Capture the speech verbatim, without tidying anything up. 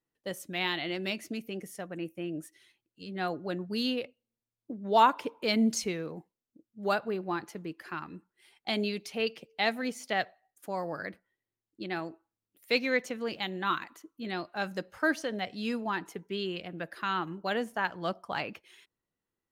this man. And it makes me think of so many things. You know, when we walk into what we want to become and you take every step forward, you know, figuratively and not, you know, of the person that you want to be and become, what does that look like?